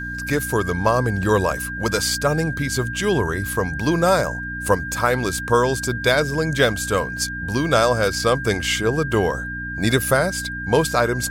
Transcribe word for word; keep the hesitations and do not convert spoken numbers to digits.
Gift for the mom in your life with a stunning piece of jewelry from Blue Nile. From timeless pearls to dazzling gemstones, Blue Nile has something she'll adore. Need it fast? Most items